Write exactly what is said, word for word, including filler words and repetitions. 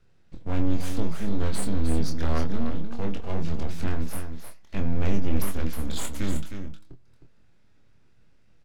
When you fulfill your sin in his garden, he pulled over the fence and made himself understood.